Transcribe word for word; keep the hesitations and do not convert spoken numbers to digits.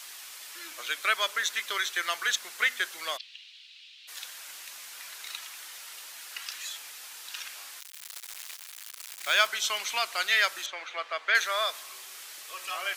Als ik treba prišti, ktorý ste na blízku, príďte tu na. A ja by som šla, tá nie ja by som šla, tá beža. Ale